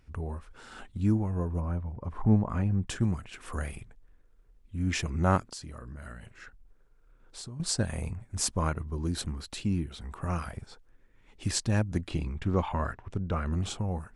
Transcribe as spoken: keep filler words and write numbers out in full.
dwarf, you are a rival of whom I am too much afraid. You shall not see our marriage." So saying, in spite of Bellisimo's tears and cries, he stabbed the king to the heart with a diamond sword.